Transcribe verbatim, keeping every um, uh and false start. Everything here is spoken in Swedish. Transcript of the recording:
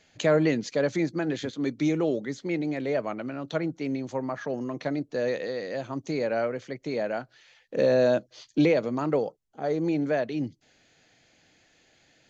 Karolinska, det finns människor som i biologisk mening är levande, men de tar inte in information, de kan inte eh, hantera och reflektera. Eh, lever man då? I min värld inte.